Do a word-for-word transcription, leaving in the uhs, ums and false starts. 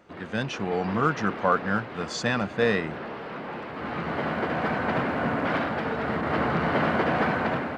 eventual merger partner, the Santa Fe.